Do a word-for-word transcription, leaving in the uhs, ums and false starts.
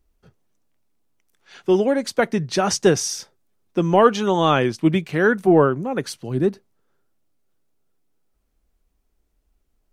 The Lord expected justice. The marginalized would be cared for, not exploited.